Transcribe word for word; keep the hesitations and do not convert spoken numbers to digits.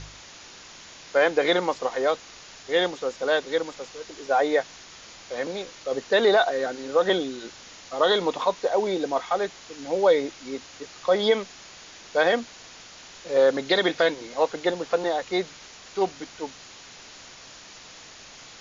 فاهم؟ ده غير المسرحيات، غير المسلسلات، غير المسلسلات الاذاعيه، فاهمني؟ فبالتالي لا يعني الراجل راجل متخطي قوي لمرحله ان هو ي- يتقيم، فاهم؟ آه، من الجانب الفني، هو في الجانب الفني اكيد توب التوب.